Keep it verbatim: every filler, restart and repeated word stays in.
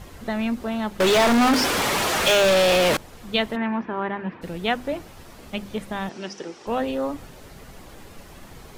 también pueden apoyarnos. Eh, ya tenemos ahora nuestro yape. Aquí está nuestro código.